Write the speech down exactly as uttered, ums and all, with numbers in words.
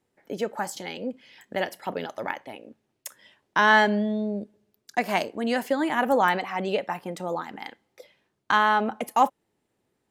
if you're questioning, then it's probably not the right thing. Um, okay, when you're feeling out of alignment, how do you get back into alignment? Um, it's often